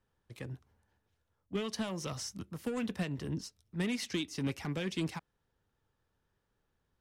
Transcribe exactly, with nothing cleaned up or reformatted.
Will tells us that before independence, many streets in the Cambodian capital